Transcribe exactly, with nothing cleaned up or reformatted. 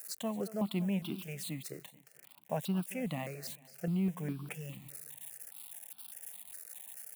The stall was not immediately suited, but in a few days a new groom came.